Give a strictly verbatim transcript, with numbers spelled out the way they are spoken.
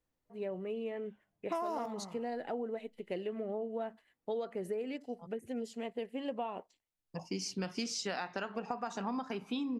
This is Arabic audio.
يوميا يحصل لها آه. مشكلة أول واحد تكلمه هو، هو كذلك وك بس مش معترفين لبعض. ما فيش ما فيش اعتراف بالحب عشان هم خايفين